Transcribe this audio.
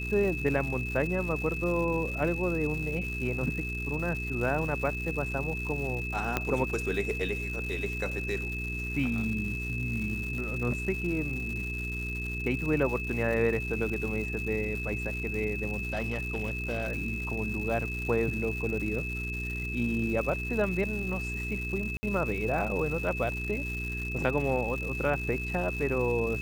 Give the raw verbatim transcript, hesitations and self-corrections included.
de, de las montañas me acuerdo algo de un eje, no sé, por una ciudad, una parte pasamos como... Ah, por como supuesto, el eje, el eje, el eje cafetero. Sí, Ajá. sí, no, no sé qué... Y ahí tuve la oportunidad de ver esto, lo que tú me dices de paisajes de, de montañas, como esta, como un lugar, pueblo colorido. Y aparte también, no sé si fue en primavera o en otra parte, o sea, como ot- otra fecha, pero